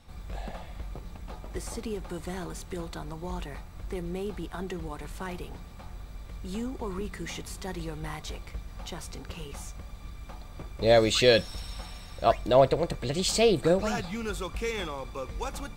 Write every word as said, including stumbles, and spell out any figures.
The city of Bevelle is built on the water. There may be underwater fighting. You or Riku should study your magic, just in case. Yeah, we should. Oh, no, I don't want to bloody save. Go away. I'm glad Yuna's okay and all, but what's with